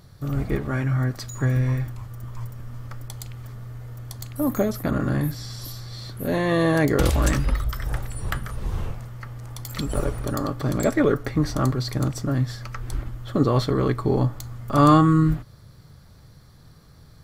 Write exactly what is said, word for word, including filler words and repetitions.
Oh, I get Reinhardt spray. Okay, that's kind of nice. Eh, I get rid of Lion. I thought I've been on a plane. I got the other pink Sombra skin, that's nice. This one's also really cool. Um...